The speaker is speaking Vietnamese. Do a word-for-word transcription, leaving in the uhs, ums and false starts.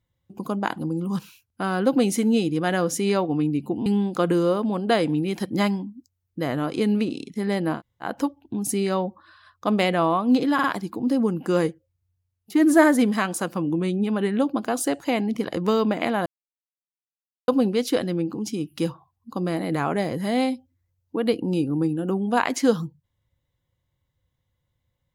với con bạn của mình luôn. À, lúc mình xin nghỉ thì ban đầu xê e ô của mình thì cũng có đứa muốn đẩy mình đi thật nhanh để nó yên vị, thế nên là đã thúc xê e ô. Con bé đó nghĩ lại thì cũng thấy buồn cười, chuyên gia dìm hàng sản phẩm của mình, nhưng mà đến lúc mà các sếp khen thì lại vơ mẽ là. Lúc mình biết chuyện thì mình cũng chỉ kiểu con bé này đáo để thế, quyết định nghỉ của mình nó đúng vãi chưởng.